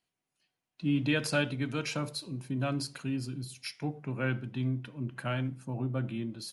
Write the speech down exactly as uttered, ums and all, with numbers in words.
Die derzeitige Wirtschafts- und Finanzkrise ist strukturell bedingt und kein vorübergehendes